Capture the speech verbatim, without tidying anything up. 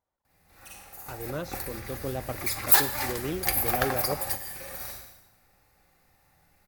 Además, contó con la participación juvenil de Laura Rojo.